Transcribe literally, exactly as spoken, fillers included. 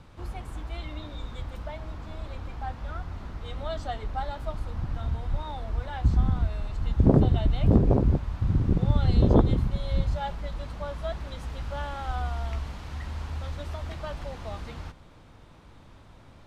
Tous excités, lui, il était paniqué, il était pas bien. Et moi, j'avais pas la force. Au bout d'un moment, on relâche. Hein. Euh, J'étais toute seule avec. Bon, et j'en ai fait, j'ai appelé deux, trois autres, mais c'était pas. Enfin, je le sentais pas trop, quoi.